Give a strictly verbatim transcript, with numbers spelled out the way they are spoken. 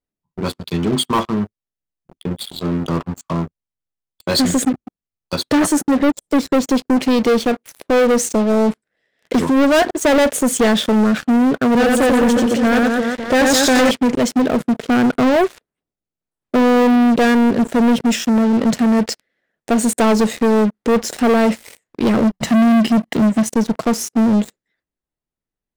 das mit den Jungs machen, mit denen zusammen da rumfahren. Ich weiß das, nicht, ist, das, das ist eine richtig, richtig gute Idee. Ich habe voll Lust darauf. Ich, so. Wir wollten es ja letztes Jahr schon machen, aber das, das ist ja nicht geklappt. Das schreibe ich mir gleich mit auf den Plan auf. Und dann informiere ich mich schon mal im Internet, was es da so für Bootsverleih ja, Unternehmen gibt und was die so kosten und